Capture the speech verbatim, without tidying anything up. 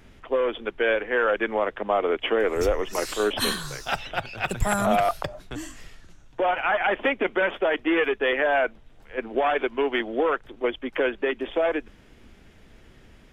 clothes and the bad hair, I didn't want to come out of the trailer. That was my first instinct. The perm. Uh, but I, I think the best idea that they had and why the movie worked was because they decided